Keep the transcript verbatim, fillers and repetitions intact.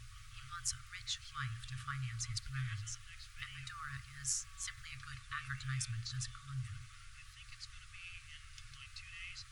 He wants a rich wife to finance his plans, and Medora is simply a good advertisement as a convert.